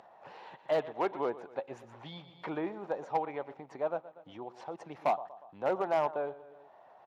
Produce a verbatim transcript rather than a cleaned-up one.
Ed Woodward, that is the glue that is holding everything together. You're totally fucked. No Ronaldo,